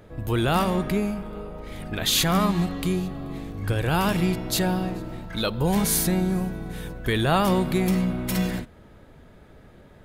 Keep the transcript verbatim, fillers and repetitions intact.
बुलाओगे न शाम की करारी चाय, लबों से यूं पिलाओगे